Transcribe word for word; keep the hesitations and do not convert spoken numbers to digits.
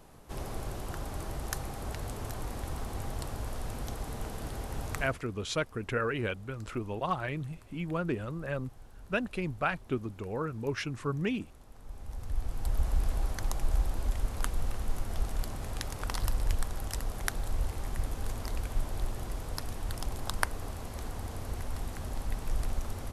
After the secretary had been through the line, he went in and then came back to the door and motioned for me.